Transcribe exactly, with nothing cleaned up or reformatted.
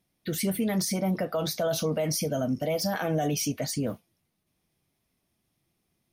Institució financera en què consta la solvència de l'empresa en la licitació.